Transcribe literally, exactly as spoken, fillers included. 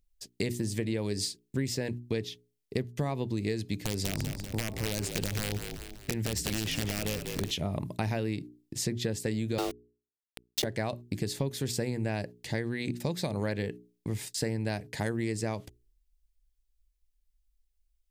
if this video is recent, which it probably is because um, Rob Perez did a whole investigation about it, which um, I highly suggest that you go check out, because folks were saying that Kyrie, folks on Reddit were saying that Kyrie is out